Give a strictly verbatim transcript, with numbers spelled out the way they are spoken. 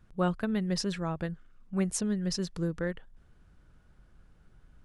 Welcome and Missus Robin, Winsome and Missus Bluebird,